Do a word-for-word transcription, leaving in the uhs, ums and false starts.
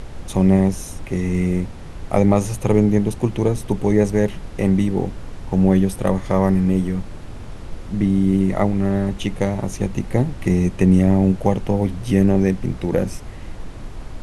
zonas que, además de estar vendiendo esculturas, tú podías ver en vivo cómo ellos trabajaban en ello. Vi a una chica asiática que tenía un cuarto lleno de pinturas